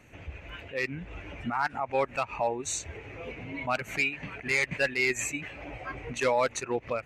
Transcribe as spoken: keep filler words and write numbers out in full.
In "Man About the House", Murphy played the lazy George Roper.